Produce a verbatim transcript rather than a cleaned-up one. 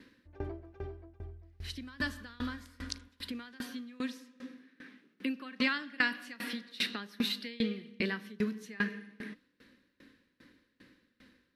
Stimadas damas, stimadas signors, un cordial grazie a Fitch pel sustegn e la fiducia